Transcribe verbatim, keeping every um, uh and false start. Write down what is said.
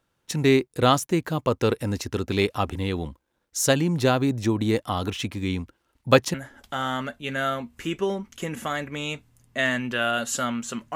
ബച്ചൻ്റെ റാസ്തേ കാ പത്തർ എന്ന ചിത്രത്തിലെ അഭിനയവും സലീം ജാവേദ് ജോഡിയെ ആകർഷിക്കുകയും ബച്ചൻ